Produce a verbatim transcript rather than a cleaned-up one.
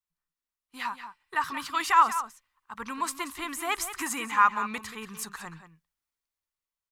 Ja, lach mich ruhig aus. Aber du musst den Film selbst gesehen haben, um mitreden zu können.